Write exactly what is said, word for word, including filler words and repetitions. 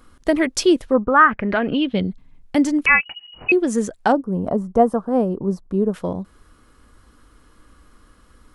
Then her teeth were black and uneven, and in fact, she was as ugly as Desiree was beautiful.